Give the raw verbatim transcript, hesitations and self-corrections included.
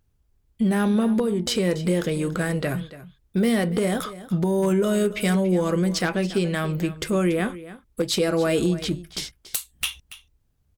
Nam maboco tye adek i Uganda. Me adek bor loyo pien oworo me cake ki i nam Victoria ocito wa i Egypt.